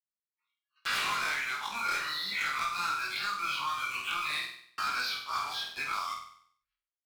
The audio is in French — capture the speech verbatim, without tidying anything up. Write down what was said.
Voilà une compagnie, je m'appelle, a bien besoin de nous donner un laisse-parents au départ.